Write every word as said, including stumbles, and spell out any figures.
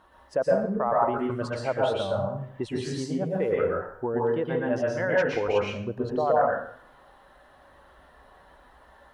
Accepting the property from Mister Heatherstone is receiving a favor were it given as a marriage portion with his daughter.